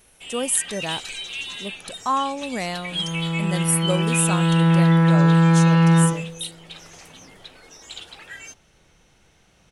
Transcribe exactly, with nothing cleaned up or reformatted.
Joyce stood up, looked all around, and then slowly sauntered down the road in short distance.